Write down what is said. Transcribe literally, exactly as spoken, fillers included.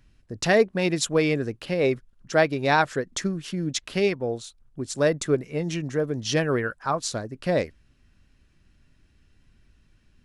The tank made its way into the cave, dragging after it two huge cables, which led to an engine-driven generator outside the cave.